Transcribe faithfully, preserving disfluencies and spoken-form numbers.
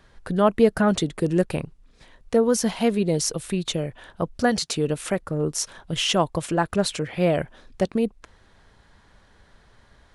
could not be accounted good-looking. There was a heaviness of feature, a plentitude of freckles, a shock of lackluster hair that made